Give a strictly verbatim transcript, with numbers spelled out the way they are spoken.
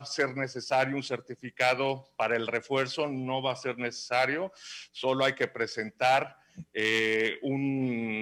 ser necesario un certificado para el refuerzo, no va a ser necesario, solo hay que presentar eh, un